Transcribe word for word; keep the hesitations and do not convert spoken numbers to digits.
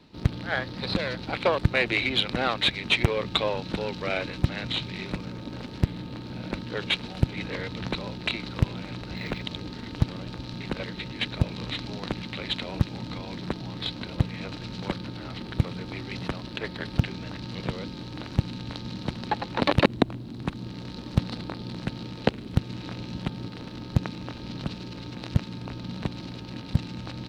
All right, yes, sir. I thought maybe he's announcing it. You ought to call Fulbright in Mansfield. And, uh, Dirksen won't be there, but call Kiko and Hickenlooper. Right. Be better if you just call those four and just placed all four calls at once until you have an important announcement, because they'll be reading on the ticker in two minutes. All right.